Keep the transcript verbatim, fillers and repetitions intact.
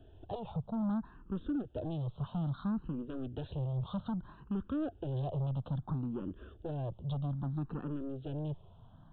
الحكومة رسوم التأمين الصحي الخاص لذوي الدخل المنخفض لقاء إلغاء ميديكير كليا. وجدير بالذكر أن ميزانية